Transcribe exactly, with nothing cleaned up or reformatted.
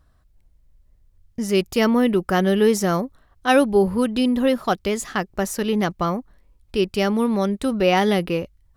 যেতিয়া মই দোকানলৈ যাওঁ আৰু বহুত দিন ধৰি সতেজ শাক পাচলি নাপাওঁ তেতিয়া মোৰ মনটো বেয়া লাগে।